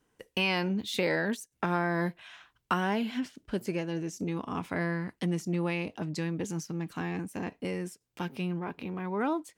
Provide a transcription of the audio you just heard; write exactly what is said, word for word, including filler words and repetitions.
Anne shares are, I have put together this new offer and this new way of doing business with my clients that is fucking rocking my world.